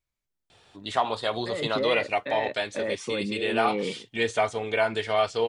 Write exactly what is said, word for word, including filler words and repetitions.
Diciamo si è avuto Eh, fino ad ora, c'è, tra poco eh, penso che si ecco, ritirerà. e Lui è stato un grande giocatore.